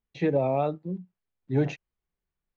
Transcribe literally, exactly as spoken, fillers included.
tirado e eu